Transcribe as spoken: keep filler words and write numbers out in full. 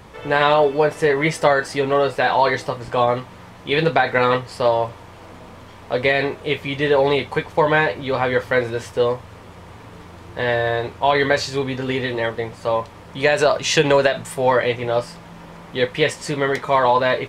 Now once it restarts, you'll notice that all your stuff is gone, even the background. So again, if you did only a quick format, you'll have your friends list still, and all your messages will be deleted and everything. So you guys should know that before anything else. Your P S two memory card, all that. If